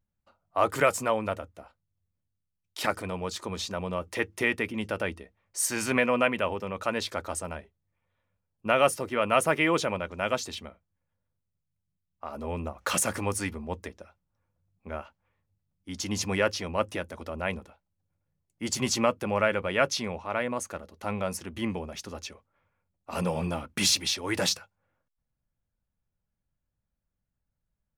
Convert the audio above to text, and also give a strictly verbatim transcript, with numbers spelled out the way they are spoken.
悪辣な女だった。客の持ち込む品物は徹底的に叩いて、スズメの涙ほどの金しか貸さない。流す時は情け容赦もなく流してしまう。あの女は家策も随分持っていた。が、一日も家賃を待ってやったことはないのだ。一日待ってもらえれば家賃を払えますからと嘆願する貧乏な人たちを、あの女はビシビシ追い出した。